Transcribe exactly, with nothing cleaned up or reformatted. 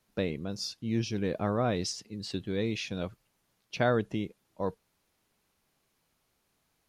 Payments usually arise in situations of charity or